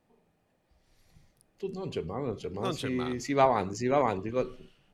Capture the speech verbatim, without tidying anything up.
Non c'è male, non c'è male, non si, c'è male. Si va avanti, si va avanti.